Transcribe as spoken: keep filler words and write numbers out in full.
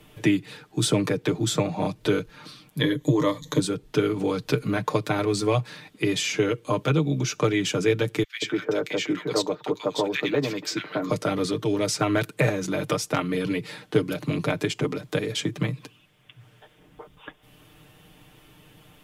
huszonkettő-huszonhat óra között volt meghatározva, és a pedagógus kar és az érdekképviseletek is ragaszkodtak ahhoz, hogy legyen egy szépen határozott óraszám, mert ehhez lehet aztán mérni többletmunkát és többletteljesítményt.